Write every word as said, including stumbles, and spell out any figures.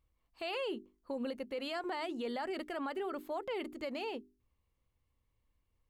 Hey, உங்களுக்கு தெரியாம எல்லாரும் இருக்கிற மாதிரி ஒரு போட்டோ எடுத்துட்டேனே.